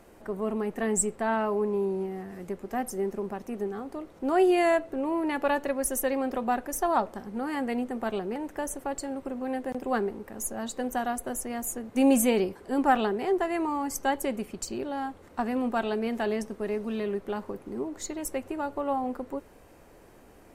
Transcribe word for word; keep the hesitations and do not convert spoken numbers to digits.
Că vor mai tranzita unii deputați dintr-un partid în altul. Noi nu neapărat trebuie să sărim într-o barcă sau alta. Noi am venit în Parlament ca să facem lucruri bune pentru oameni, ca să ajutăm țara asta să iasă din mizerie. În Parlament avem o situație dificilă, avem un Parlament ales după regulile lui Plahotniuc și respectiv acolo au încăput